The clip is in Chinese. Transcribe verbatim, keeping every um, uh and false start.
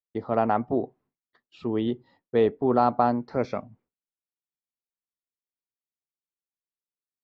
比荷兰南部，属于为布拉班特省。